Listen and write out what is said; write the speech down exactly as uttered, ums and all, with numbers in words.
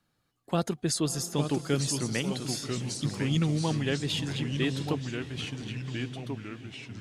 Quatro pessoas estão Quatro tocando pessoas instrumentos, estão tocando incluindo uma mulher vestida de preto. Uma mulher vestida de preto.